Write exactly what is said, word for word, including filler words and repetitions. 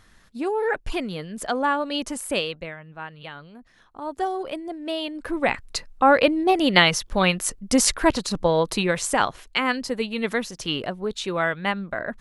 Your opinions allow me to say, Baron von Young, although in the main correct, are in many nice points discreditable to yourself and to the university of which you are a member.